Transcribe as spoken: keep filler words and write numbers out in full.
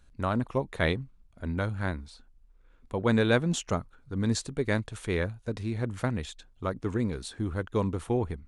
Nine o'clock came, and no hands. But when eleven struck, the minister began to fear that he had vanished like the ringers who had gone before him.